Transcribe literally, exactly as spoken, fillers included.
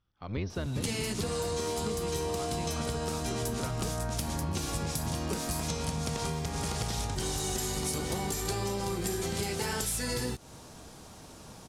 அமேசான்ல